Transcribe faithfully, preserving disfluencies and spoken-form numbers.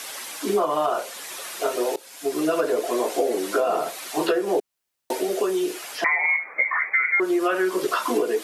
今はあの僕の中ではこの本が本当にもう高校にに言われること覚悟で